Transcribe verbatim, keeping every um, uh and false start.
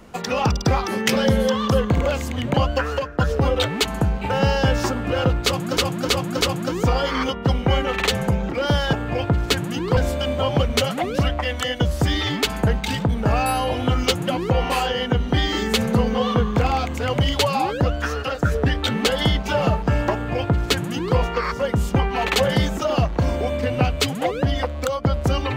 Glock got me playing, they press me, motherfuckers with a dash and better talk, talk, talk, talk, cause I ain't looking when I'm glad. one fifty question, I'm a nut, drinking in the sea and getting high on the lookout for my enemies. Don't wanna die, tell me why, cause the stress is getting major. A one fifty cost the face with my razor. What can I do but be a thug until I'm